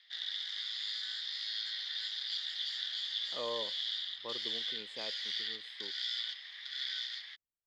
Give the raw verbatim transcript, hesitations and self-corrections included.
آه، برضه ممكن يساعد في امتصاص الصوت.